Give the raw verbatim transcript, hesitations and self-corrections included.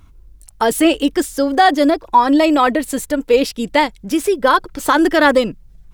असें इक सुविधाजनक आनलाइन आर्डर सिस्टम पेश कीता ऐ जिस्सी गाह्क पसंद करा दे न।